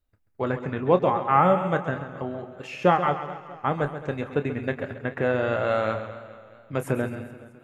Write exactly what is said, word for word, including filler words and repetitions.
ولكن الوضع عامة أو الشعب عامة يقتدي منك أنك آه، مثلا